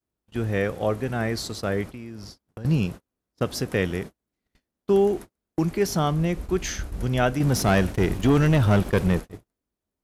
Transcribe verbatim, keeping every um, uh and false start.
جو ہے organise societies بنی سب سے پہلے، تو ان کے سامنے کچھ بنیادی مسائل تھے جو انہوں نے حل کرنے تھے.